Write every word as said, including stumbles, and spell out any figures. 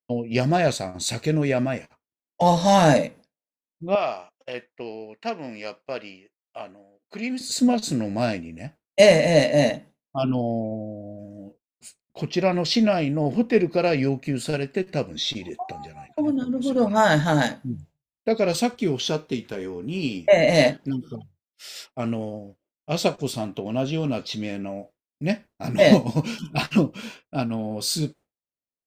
の山屋さん、酒の山屋あ、はい。が、えっと、多分やっぱり、あの、クリスマスの前にね、ええ、ええ、ええ。あのーこちらの市内のホテルから要求されて多分仕入れたんじゃないかあ、なとなるほど。思うんですよね。はい、はい。うん。だからさっきおっしゃっていたように、ええ、なんか、あの、朝子さんと同じような地名の、ね、あの、ええ、ええ。あの、あの、スー